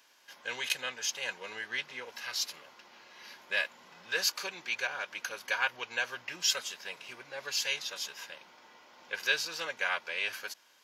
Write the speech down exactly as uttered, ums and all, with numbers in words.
then we can understand when we read the Old Testament that this couldn't be God, because God would never do such a thing. He would never say such a thing. If this isn't agape, if it's